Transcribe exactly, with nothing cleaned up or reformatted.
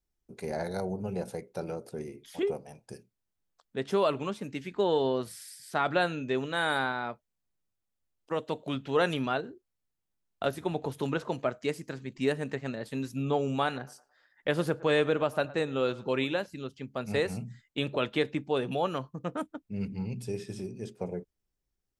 que haga uno le afecta al otro y Sí. mutuamente. De hecho, algunos científicos hablan de una protocultura animal, así como costumbres compartidas y transmitidas entre generaciones no humanas. Eso se puede ver bastante en los gorilas y en los chimpancés Ujú, y en cualquier tipo de mono. ujú, sí, sí, sí, es correcto.